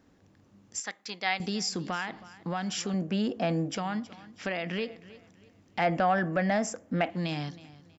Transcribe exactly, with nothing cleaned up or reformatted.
Satyendra Subbarayan, Wan Soon Bee and John Frederick Adolphus McNair.